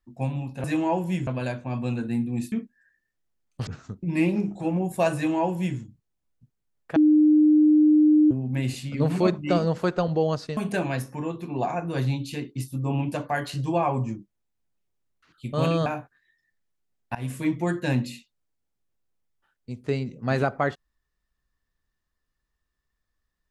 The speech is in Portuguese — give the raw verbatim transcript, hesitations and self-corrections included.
como trazer um ao vivo, trabalhar com a banda dentro de um estúdio, nem como fazer um ao vivo. Eu mexi não foi tão, não foi tão bom assim. Então, mas por outro lado, a gente estudou muito a parte do áudio. Que quando ah. Aí foi importante. Entendi. Mas a parte